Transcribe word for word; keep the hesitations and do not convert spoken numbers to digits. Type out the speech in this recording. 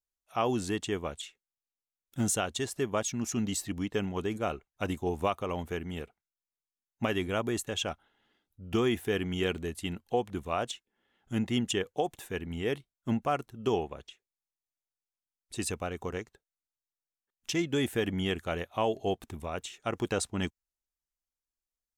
au zece vaci. Însă aceste vaci nu sunt distribuite în mod egal, adică o vacă la un fermier. Mai degrabă este așa, doi fermieri dețin opt vaci, în timp ce opt fermieri împart două vaci. Ți se pare corect? Cei doi fermieri care au opt vaci ar putea spune: